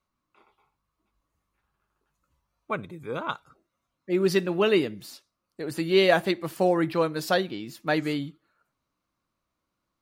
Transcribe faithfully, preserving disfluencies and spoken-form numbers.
When did he do that? He was in the Williams. It was the year, I think, before he joined Mercedes. Maybe